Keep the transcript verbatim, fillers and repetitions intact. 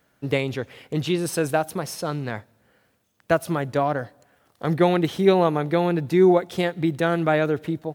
in danger. And Jesus says, that's my son there. That's my daughter. I'm going to heal them. I'm going to do what can't be done by other people.